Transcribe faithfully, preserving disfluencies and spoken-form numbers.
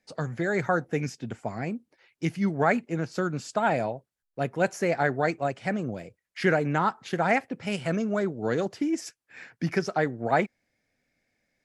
are very hard things to define. If you write in a certain style, like let's say I write like Hemingway, should I not, should I have to pay Hemingway royalties because I write